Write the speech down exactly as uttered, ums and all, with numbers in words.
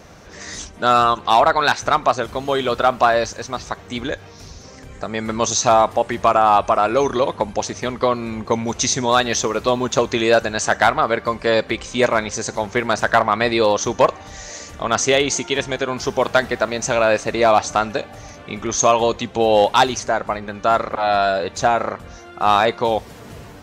Um, ahora con las trampas, el combo hilo trampa es, es más factible. También vemos esa Poppy para, para Lourlo, composición con, con muchísimo daño y sobre todo mucha utilidad en esa karma. A ver con qué pick cierran y si se confirma esa karma medio o support. Aún así ahí si quieres meter un support tanque también se agradecería bastante. Incluso algo tipo Alistar para intentar uh, echar a Echo